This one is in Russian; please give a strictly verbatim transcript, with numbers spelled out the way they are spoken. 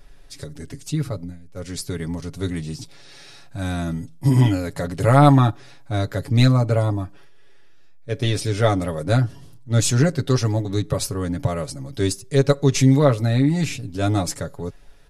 как детектив, одна и та же история может выглядеть э, как драма, э, как мелодрама. Это если жанрово, да? Но сюжеты тоже могут быть построены по-разному. То есть это очень важная вещь для нас, как вот